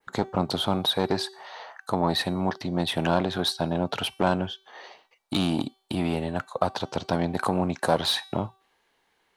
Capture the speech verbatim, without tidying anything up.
que pronto son seres, como dicen, multidimensionales o están en otros planos y, y vienen a, a tratar también de comunicarse, ¿no?